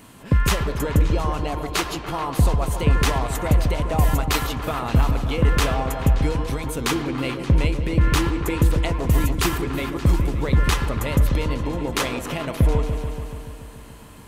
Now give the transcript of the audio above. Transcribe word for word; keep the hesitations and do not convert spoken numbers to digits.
Regret beyond average itchy palm, so I stay raw. Scratch that off my itchy vine. I'ma get it, dog. Good drinks illuminate. Make big booty babes forever rejuvenate. Recuperate from head spinning boomerangs. Can't afford